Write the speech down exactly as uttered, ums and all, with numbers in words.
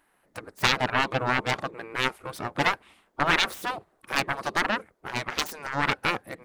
انت بتساعد الراجل وهو بياخد منها فلوس او كده، هو نفسه هيبقى متضرر، هيبقى حاسس ان هو لا